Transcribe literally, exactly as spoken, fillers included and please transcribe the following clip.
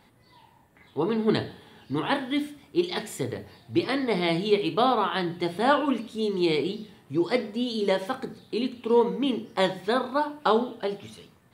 ومن هنا نعرف الأكسدة بأنها هي عبارة عن تفاعل كيميائي يؤدي إلى فقد إلكترون من الذرة أو الجزيء.